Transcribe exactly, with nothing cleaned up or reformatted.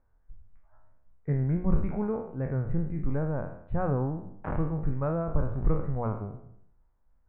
En el mismo artículo, la canción titulada "Shadow" fue confirmada para su próximo álbum.